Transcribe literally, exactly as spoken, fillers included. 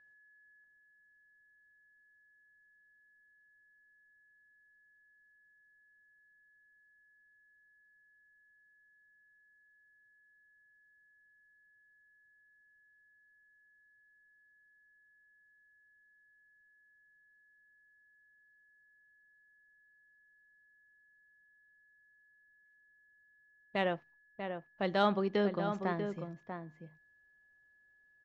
Claro, claro. Faltaba un poquito de Faltaba un poquito de constancia. constancia.